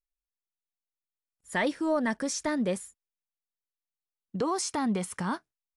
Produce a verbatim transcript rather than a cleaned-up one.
財布をなくしたんです。どうしたんですか？